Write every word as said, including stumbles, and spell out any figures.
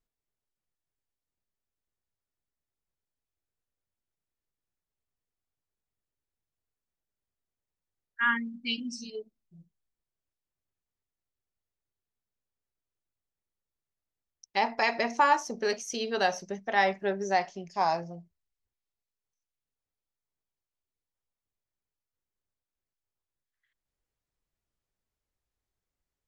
Ah, entendi. É, é, é fácil, flexível, dá super pra improvisar aqui em casa.